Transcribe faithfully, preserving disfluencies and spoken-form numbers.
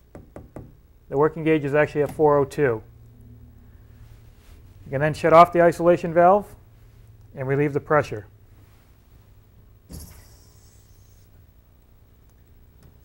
The working gauge is actually at four oh two. You can then shut off the isolation valve and relieve the pressure.